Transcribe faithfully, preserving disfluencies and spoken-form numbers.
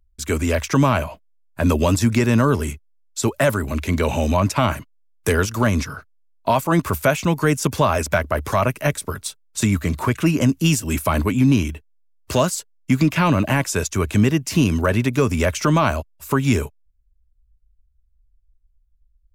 go the extra mile, and the ones who get in early so everyone can go home on time. There's Grainger, offering professional-grade supplies backed by product experts so you can quickly and easily find what you need. Plus, you can count on access to a committed team ready to go the extra mile for you.